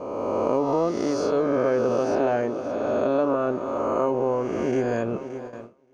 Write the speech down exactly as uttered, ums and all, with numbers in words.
Avon is served by the bus line Alaman-Avon-Gimel.